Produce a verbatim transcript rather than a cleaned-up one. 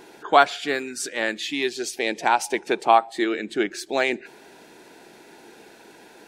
questions, and she is just fantastic to talk to and to explain